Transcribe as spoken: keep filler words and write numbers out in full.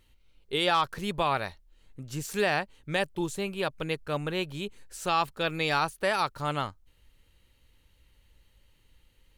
एह् आखरी बार ऐ जिसलै में तुसें गी अपने कमरे गी साफ करने आस्तै आखा ना आं।